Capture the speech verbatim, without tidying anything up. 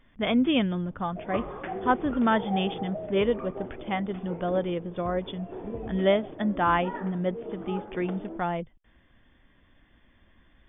The Indian, on the contrary, has his imagination inflated with the pretended nobility of his origin, and lives and dies in the midst of these dreams of pride.